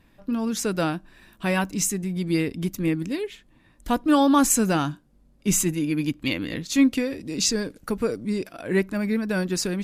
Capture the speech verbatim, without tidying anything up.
Tatmin olursa da hayat istediği gibi gitmeyebilir. Tatmin olmazsa da istediği gibi gitmeyebilir. Çünkü işte kapı bir reklama girmeden önce söylemiş.